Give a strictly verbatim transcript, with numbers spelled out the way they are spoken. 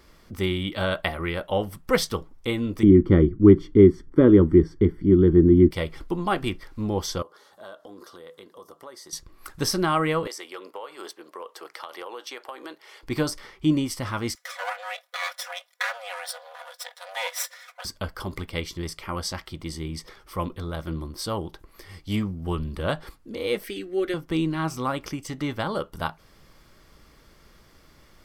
the uh, area of Bristol in the U K, which is fairly obvious if you live in the U K, but might be more so uh, unclear in other places. The scenario is a young boy who has been brought to a cardiology appointment because he needs to have his coronary artery aneurysm monitored, and this was a complication of his Kawasaki disease from eleven months old. You wonder if he would have been as likely to develop that